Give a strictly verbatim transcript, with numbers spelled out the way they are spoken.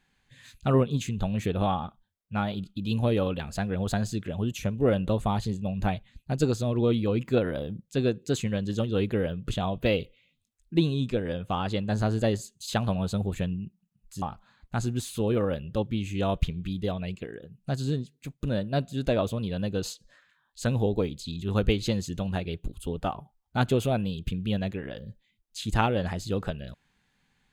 那如果一群同学的话，那一定会有两三个人或三四个人，或是全部人都发现实动态。那这个时候，如果有一个人，这个这群人之中有一个人不想要被另一个人发现，但是他是在相同的生活圈之下，那是不是所有人都必须要屏蔽掉那一个人？那就是就不能，那就是代表说你的那个生活轨迹就会被现实动态给捕捉到。那就算你屏蔽了那个人，其他人还是有可能